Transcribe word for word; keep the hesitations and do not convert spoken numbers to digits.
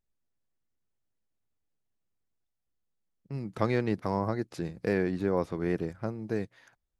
음, 당연히 당황하겠지. 애 이제 와서 왜 이래 하는데